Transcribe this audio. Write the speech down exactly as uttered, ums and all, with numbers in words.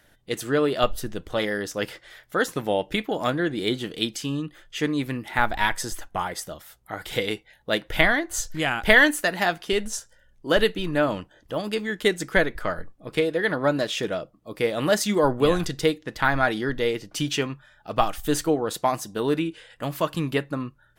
it's really up to the players. Like, first of all, people under the age of eighteen shouldn't even have access to buy stuff, okay? Like, parents, yeah, parents that have kids, let it be known. Don't give your kids a credit card, okay? They're going to run that shit up, okay? Unless you are willing yeah. to take the time out of your day to teach them about fiscal responsibility, don't fucking get them